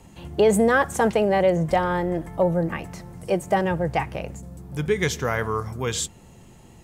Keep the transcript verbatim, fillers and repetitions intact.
is not something that is done overnight. It's done over decades. The biggest driver was